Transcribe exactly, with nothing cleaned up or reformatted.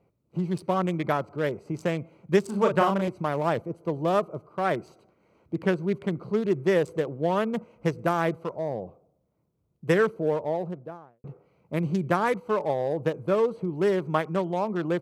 He's responding to God's grace. He's saying, this is what dominates my life. It's the love of Christ. Because we've concluded this, that one has died for all. Therefore, all have died. And he died for all, that those who live might no longer live